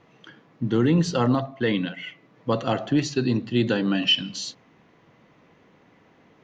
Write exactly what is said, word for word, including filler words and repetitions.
The rings are not planar, but are twisted in three dimensions.